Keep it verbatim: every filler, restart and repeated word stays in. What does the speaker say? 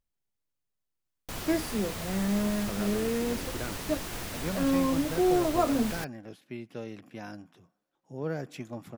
ですよね。へえ。じゃ、あの向こうはもう。Nello spirito e il pianto. Ora ci confrontiamo